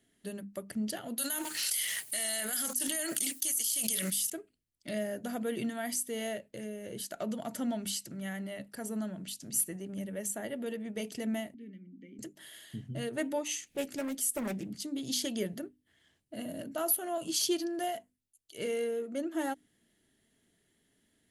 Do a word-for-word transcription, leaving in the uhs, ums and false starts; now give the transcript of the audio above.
dönüp bakınca. O dönem e, ben hatırlıyorum ilk kez işe girmiştim. E, daha böyle üniversiteye e, işte adım atamamıştım, yani kazanamamıştım istediğim yeri vesaire. Böyle bir bekleme dönemindeydim. Hı hı. E, ve boş beklemek istemediğim için bir işe girdim. E, daha sonra o iş yerinde e, benim hayatım